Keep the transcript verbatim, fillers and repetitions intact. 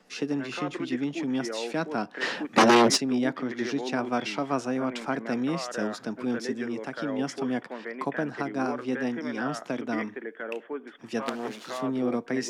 siedemdziesięciu dziewięciu miast świata badającymi jakość życia Warszawa zajęła czwarte miejsce, ustępując jedynie takim miastom jak Kopenhaga, Wiedeń i Amsterdam. Wiadomości z Unii Europejskiej